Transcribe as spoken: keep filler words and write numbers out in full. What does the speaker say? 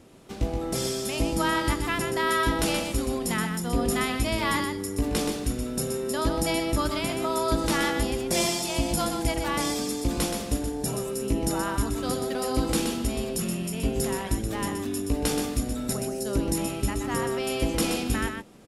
Vengo a la Janda, que es una zona ideal, donde podremos a mi especie conservar. Os pido a vosotros si me queréis ayudar, pues soy de las aves que más